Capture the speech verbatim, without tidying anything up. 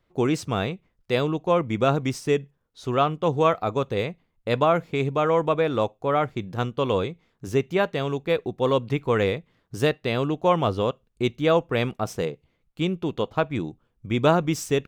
কৰিশ্মাই তেওঁলোকৰ বিবাহ-বিচ্ছেদ চূড়ান্ত হোৱাৰ আগতে এবাৰ শেষবাৰৰ বাবে লগ কৰাৰ সিদ্ধান্ত লয় যেতিয়া তেওঁলোকে উপলব্ধি কৰে যে তেওঁলোকৰ মাজত এতিয়াও প্ৰেম আছে, কিন্তু তথাপিও বিবাহ-বিচ্ছেদ